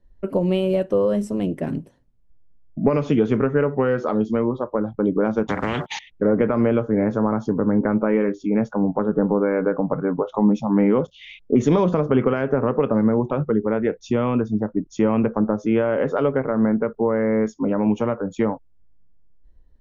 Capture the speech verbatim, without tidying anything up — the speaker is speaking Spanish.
comedia, todo eso me encanta. Bueno, sí, yo sí prefiero, pues, a mí sí me gusta, pues, las películas de terror. Creo que también los fines de semana siempre me encanta ir al cine, es como un pasatiempo de, de compartir, pues, con mis amigos. Y sí me gustan las películas de terror, pero también me gustan las películas de acción, de ciencia ficción, de fantasía. Es algo que realmente, pues, me llama mucho la atención.